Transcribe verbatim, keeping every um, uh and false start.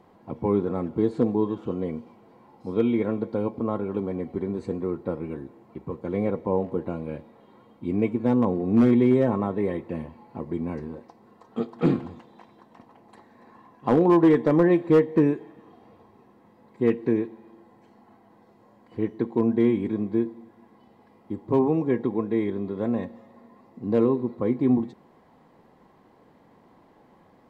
அப்பொழுது நான் பேசும்போது சொன்னேன், முதல் இரண்டு தகப்பனார்களும் என்னை பிரிந்து சென்று விட்டார்கள், இப்போ கலைஞரப்பாவும் போயிட்டாங்க, இன்றைக்கி தான் நான் உண்மையிலேயே அனாதை ஆயிட்டேன் அப்படின்னு அழுத. அவங்களுடைய தமிழை கேட்டு கேட்டு கேட்டுக்கொண்டே இருந்து இப்போவும் கேட்டுக்கொண்டே இருந்து தானே இந்த அளவுக்கு பைத்தியம் முடிச்சு